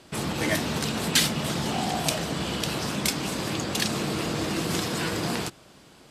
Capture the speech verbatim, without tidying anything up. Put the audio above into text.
เป็นไง